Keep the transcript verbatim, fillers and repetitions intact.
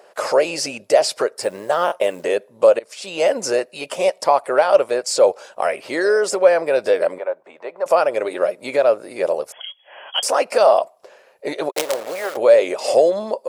crazy desperate to not end it, but if she ends it, you can't talk her out of it. So, all right, here's the way I'm going to do it. I'm going to be dignified. I'm going to be right. You got to you got to live. It's like uh, in a weird way, home